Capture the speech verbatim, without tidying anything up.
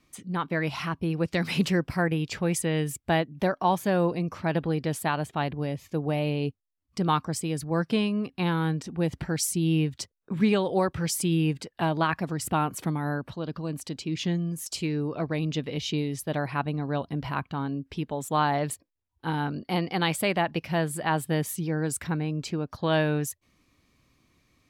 not very happy with their major party choices, but they're also incredibly dissatisfied with the way democracy is working and with perceived, real or perceived, uh, lack of response from our political institutions to a range of issues that are having a real impact on people's lives. Um, and, and I say that because as this year is coming to a close,